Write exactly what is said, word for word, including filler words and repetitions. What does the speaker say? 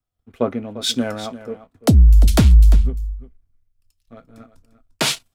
and plug in on the snare output like that.